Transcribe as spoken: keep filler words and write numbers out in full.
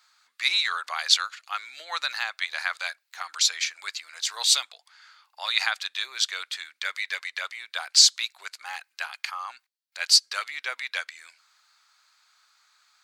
be your advisor, I'm more than happy to have that conversation with you, and it's real simple. All you have to do is go to w w w dot speak with matt dot com. That's w w w